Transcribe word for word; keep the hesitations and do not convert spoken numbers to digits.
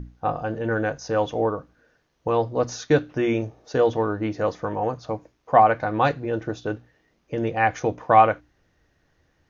uh, an internet sales order. Well, let's skip the sales order details for a moment. So product, I might be interested in the actual product.